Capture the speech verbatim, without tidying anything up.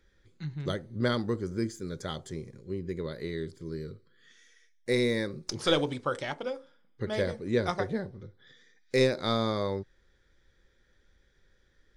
Mm-hmm. Like Mountain Brook is at least in the top ten when you think about areas to live. And so that would be per capita? Per maybe? capita, yeah, okay. per capita. And um,